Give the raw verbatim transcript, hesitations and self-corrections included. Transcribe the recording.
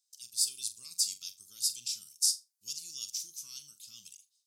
episode is brought to you by Progressive Insurance. Whether you love true crime or comedy,